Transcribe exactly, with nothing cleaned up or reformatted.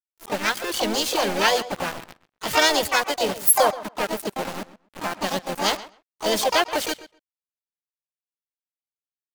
משהו שמישהי עלולה להיפגע. לכן אני החלטתי לחסוך את הסיפורים בפרק הזה, ולשתף פשוט